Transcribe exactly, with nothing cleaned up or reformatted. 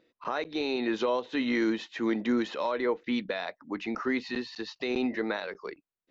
High gain is also used to induce audio feedback, which increases sustain dramatically.